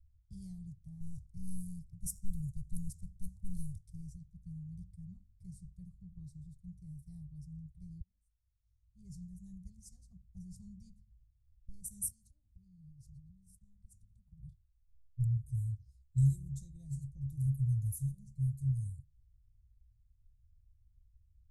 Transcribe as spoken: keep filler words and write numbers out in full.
Y ahorita eh, descubrí un pepino espectacular que es el pepino americano, que es súper jugoso, sus cantidades de agua son increíbles y es un snack delicioso. Haces un dip eh, sencillo y eso es un snack espectacular. Ok. Lili, muchas gracias por tus recomendaciones. Creo que me